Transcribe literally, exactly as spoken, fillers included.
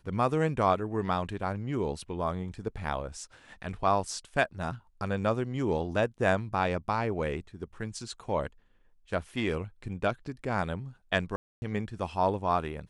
The mother and daughter were mounted on mules belonging to the palace, and whilst Fetnah on another mule led them by a byway to the prince's court, Jafir conducted Ghanem and brought him into the hall of audience.